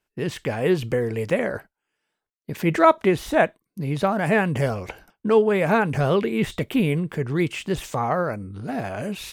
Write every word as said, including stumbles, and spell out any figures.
This guy is barely there. If he dropped his set, he's on a handheld. No way a handheld east of Keene could reach this far unless...